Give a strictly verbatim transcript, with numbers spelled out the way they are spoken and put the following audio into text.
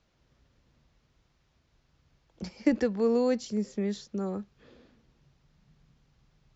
это было очень смешно